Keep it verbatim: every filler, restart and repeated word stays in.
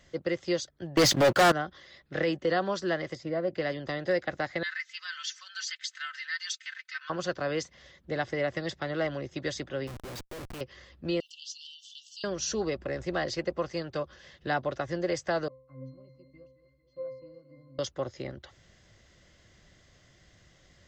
de precios desbocada, reiteramos la necesidad de que el Ayuntamiento de Cartagena reciba los fondos extraordinarios que reclamamos a través de la Federación Española de Municipios y Provincias, porque mientras la inflación sube por encima del siete por ciento, la aportación del Estado a los municipios solo ha sido de un dos por ciento.